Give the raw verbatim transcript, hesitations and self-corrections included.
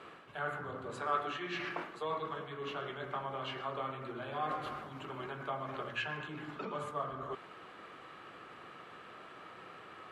elfogadta a szenátus is, az alkotmánybírósági megtámadási határidő lejárt, úgy tudom, hogy nem támadta meg senki, azt várjuk, hogy